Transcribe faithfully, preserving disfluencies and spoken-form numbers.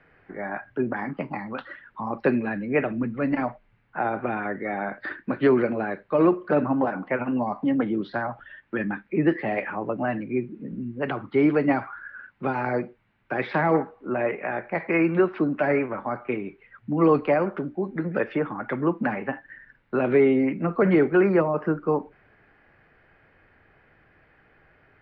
uh, tư bản chẳng hạn, họ từng là những cái đồng minh với nhau, uh, và uh, mặc dù rằng là có lúc cơm không làm canh không ngọt, nhưng mà dù sao về mặt ý thức hệ họ vẫn là những cái, những cái đồng chí với nhau. Và tại sao lại uh, các cái nước phương Tây và Hoa Kỳ muốn lôi kéo Trung Quốc đứng về phía họ trong lúc này đó, là vì nó có nhiều cái lý do thưa cô.